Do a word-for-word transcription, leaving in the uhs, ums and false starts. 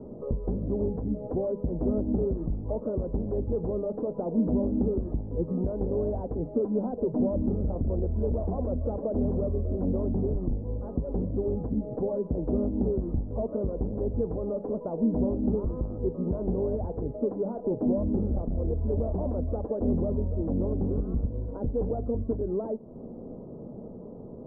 Doing big boys and girls things. All kind of things make it run us short that we run things. If you not know it, I can show you how to bob things. I'm from the place where all my strapper and everything don't things. I said we doing big boys and girls things. All kind of things make it run us short that we run things. If you not know it, I can show you how to bob things. I'm from the place where all my strapper and everything don't things. I said welcome to the life.